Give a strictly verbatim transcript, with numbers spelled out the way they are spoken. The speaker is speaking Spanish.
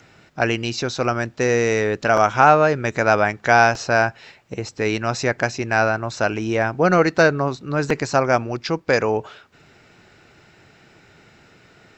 Al inicio solamente trabajaba y me quedaba en casa, este, y no hacía casi nada, no salía. Bueno, ahorita no, no es de que salga mucho, pero